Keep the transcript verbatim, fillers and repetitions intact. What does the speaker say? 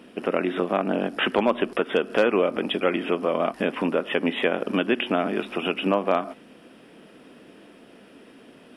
To realizowane przy pomocy P C P R u, a będzie realizowała Fundacja Misja Medyczna. Jest to rzecz nowa.